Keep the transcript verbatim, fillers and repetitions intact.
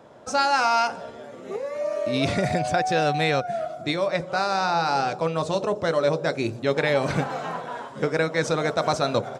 Y tacho, Dios mío, Dios está con nosotros, pero lejos de aquí, yo creo. Yo creo que eso es lo que está pasando.